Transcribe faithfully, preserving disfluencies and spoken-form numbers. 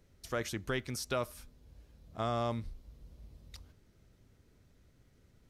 for actually breaking stuff. Um,